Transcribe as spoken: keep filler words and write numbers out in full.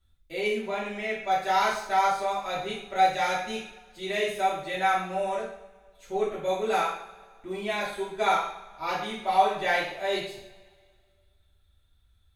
एहि वनमे पचासटा सँ अधिक प्रजातिक चिड़ैसभ जेना मोर, छोट बगुला, टुंइया सुग्गा आदि पाओल जाइत अछि।